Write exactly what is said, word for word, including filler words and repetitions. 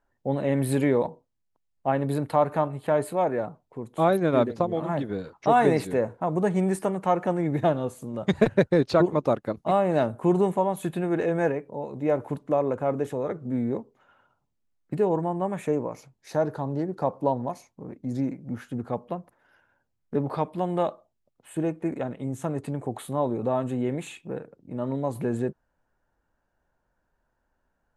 Onu emziriyor. Aynı bizim Tarkan hikayesi var ya. Kurt Aynen sütüyle abi, tam emiyor. onun Aynen. gibi. Çok Aynen benziyor. işte. Ha, bu da Hindistan'ın Tarkan'ı gibi yani aslında. Kur- Çakma Tarkan. Aynen. Kurdun falan sütünü böyle emerek o diğer kurtlarla kardeş olarak büyüyor. Bir de ormanda ama şey var. Şerkan diye bir kaplan var. Böyle iri, güçlü bir kaplan. Ve bu kaplan da sürekli yani insan etinin kokusunu alıyor. Daha önce yemiş ve inanılmaz lezzetli.